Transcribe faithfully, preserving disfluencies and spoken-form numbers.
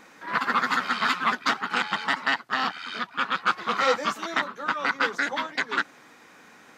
Okay, this little girl here is courting me.